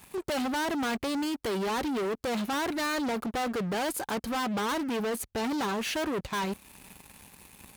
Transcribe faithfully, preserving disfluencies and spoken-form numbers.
તહેવાર માટેની તૈયારીઓ તહેવારના લગભગ દસ અથવા બાર દિવસ પહેલાં શરૂ થાય